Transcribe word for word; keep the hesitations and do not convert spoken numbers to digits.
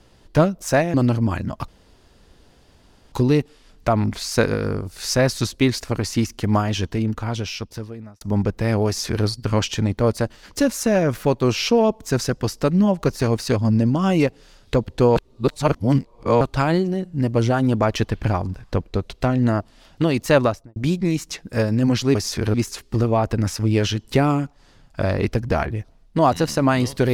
Та це нормально. А коли там все, все суспільство російське майже, ти їм кажеш, що це ви нас бомбите, ось роздрощений, то це, це все фотошоп, це все постановка, цього всього немає. Тобто тотальне небажання бачити правди. Тобто тотальна, ну і це, власне, бідність, неможливість впливати на своє життя і так далі. Ну, а це все має історію.